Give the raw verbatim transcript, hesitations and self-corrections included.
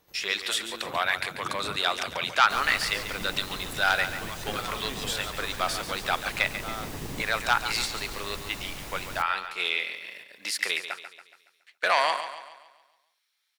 scelto si può trovare anche qualcosa di alta qualità, non è sempre da demonizzare come prodotto sempre di bassa qualità, perché in realtà esistono dei prodotti di qualità anche discreta. Però